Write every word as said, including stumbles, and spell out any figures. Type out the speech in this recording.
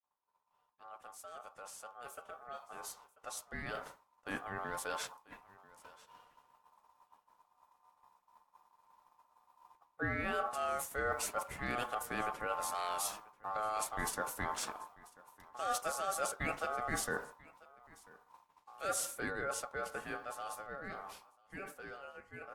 You can see that there's significant weakness at the speed of the refish. Brand new fish with created and favorite disease of this booster fish. This disease is mutant the booster. This figure is supposed to heal disease of the room. Here figure